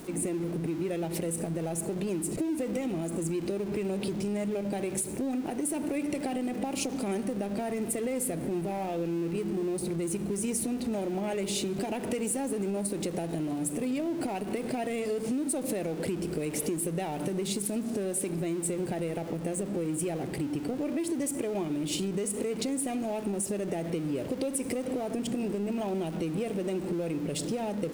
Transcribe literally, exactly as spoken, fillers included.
exemplu cu privire la fresca de la Scobinți. Cum vedem astăzi viitorul prin ochii tinerilor care expun adesea proiecte care ne par șocante, dar care înțelese cumva în ritmul nostru de zi cu zi sunt normale și caracterizează din nou societatea noastră. E o carte care nu-ți oferă o critică extinsă de artă, deși sunt secvențe în care raportează poezia la critică. Vorbește despre oameni și despre ce înseamnă o atmosferă de atelier. Cu toții cred că atunci când ne gândim la un atelier, vedem culori împrăștiate,